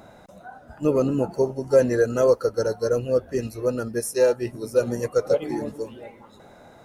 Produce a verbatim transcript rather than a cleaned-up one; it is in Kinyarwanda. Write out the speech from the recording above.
Nubona umukobwa uganira nawe akagaragara nk'uwapenze ubona mbese yabihiwe uzamenye ko atakwiyumvamo.